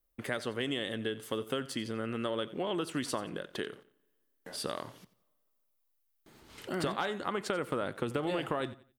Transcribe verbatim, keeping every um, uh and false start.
Castlevania ended for the third season, and then they were like, well, let's re-sign that too. So, right. so I, I'm excited for that because Devil yeah. May Cry